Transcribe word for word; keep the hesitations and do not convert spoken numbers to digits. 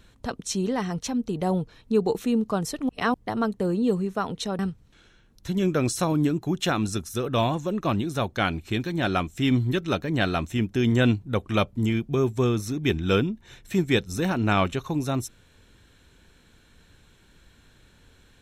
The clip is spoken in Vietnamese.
thậm chí là hàng trăm tỷ đồng, nhiều bộ phim còn xuất ngoại áo đã mang tới nhiều hy vọng cho năm. Thế nhưng đằng sau những cú chạm rực rỡ đó vẫn còn những rào cản khiến các nhà làm phim, nhất là các nhà làm phim tư nhân, độc lập như bơ vơ giữa biển lớn, phim Việt giới hạn nào cho không gian